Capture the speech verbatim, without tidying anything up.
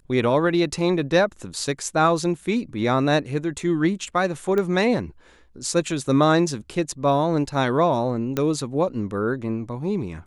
We had already attained a depth of six thousand feet beyond that hitherto reached by the foot of man, such as the mines of Kitzbühel in Tyrol and those of Wittenberg in Bohemia.